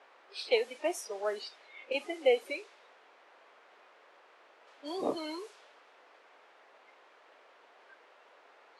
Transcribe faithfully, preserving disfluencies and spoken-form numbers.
cheio de pessoas, entendessem? Uhum.